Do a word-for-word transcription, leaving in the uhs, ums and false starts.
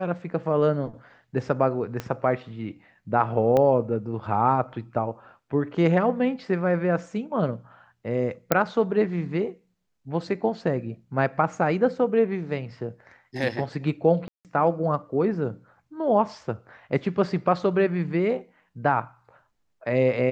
cara fica falando dessa, bagu... dessa parte de, da roda, do rato e tal. Porque realmente você vai ver assim, mano, é, para sobreviver, você consegue. Mas para sair da sobrevivência é. e conseguir conquistar alguma coisa, nossa. É tipo assim, para sobreviver, dá. É,